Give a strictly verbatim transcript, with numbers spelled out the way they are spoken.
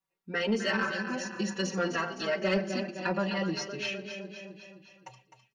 Meines Erachtens ist das Mandat ehrgeizig, aber realistisch.